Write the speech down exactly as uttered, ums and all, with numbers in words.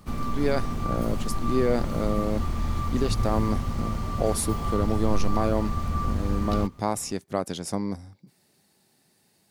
Przestudiuję, przestudiuję ileś tam osób, które mówią, że mają, mają pasję w pracy, że są